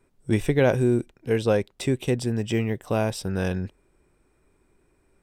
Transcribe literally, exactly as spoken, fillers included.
we figured out who, there's like two kids in the junior class, and then